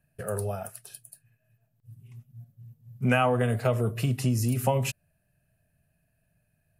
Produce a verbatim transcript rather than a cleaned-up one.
or left. Now we're going to cover P T Z function.